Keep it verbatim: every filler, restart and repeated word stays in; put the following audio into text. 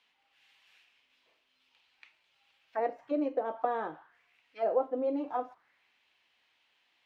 Fair skin itu apa? Ya, what's the meaning of